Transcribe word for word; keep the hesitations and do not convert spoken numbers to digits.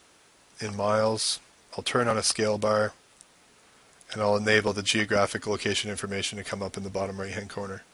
in miles. I'll turn on a scale bar, and I'll enable the geographic location information to come up in the bottom right hand corner.